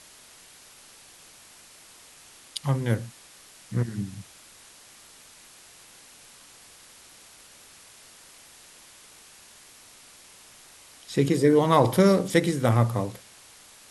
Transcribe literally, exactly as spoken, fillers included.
Anlıyorum. Hımm. sekiz on altı, sekiz daha kaldı.